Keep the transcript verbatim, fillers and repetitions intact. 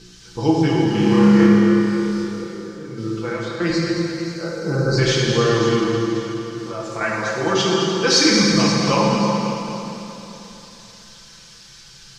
But hopefully we'll be working in the playoffs. Basically, a position where we'll have finals for. So this season's not done.